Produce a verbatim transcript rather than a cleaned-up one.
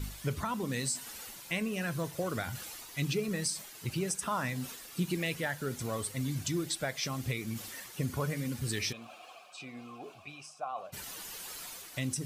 The problem is any N F L quarterback, and Jameis, if he has time, he can make accurate throws, and you do expect Sean Payton can put him in a position to be solid. And to